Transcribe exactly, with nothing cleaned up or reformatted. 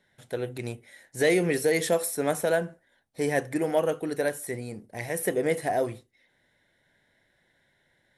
تلات جنيه زيه مش زي شخص مثلا هي هتجيله مرة كل ثلاث سنين، هيحس بقيمتها قوي.